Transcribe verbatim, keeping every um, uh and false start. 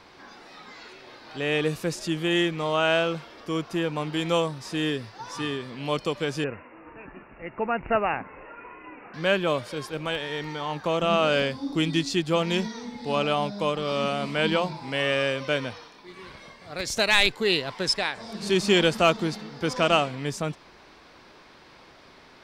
Les, les festivités, Noël, tutti, bambino, sì, sì, molto piacere. E come va? Meglio, se, se, ancora eh, quindici giorni, può andare ancora meglio, ma bene. Resterai qui a pescare? Sì, sì, resterò qui a pescare. Mi sento